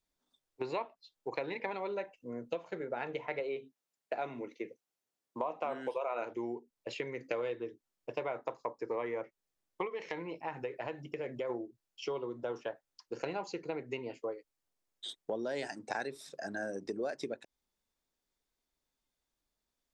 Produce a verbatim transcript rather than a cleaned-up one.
بالضبط، وخلّيني كمان أقول لك إن الطبخ بيبقى عندي حاجة إيه، تأمُّل كده، باقطّع إمم. الخضار على هدوء، أشم التوابل، أتابع الطبخة بتتغيّر، كلّه بيخلّيني أهدى أهدّي كده الجو، الشغل والدوشة، بيخلّيني أفصل كده من الدنيا شوية. والله يعني أنت عارف أنا دلوقتي باك